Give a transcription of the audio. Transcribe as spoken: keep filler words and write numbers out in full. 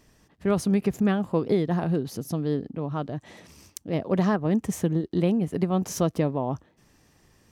För det var så mycket för människor i det här huset som vi då hade. Och det här var inte så länge, det var inte så att jag var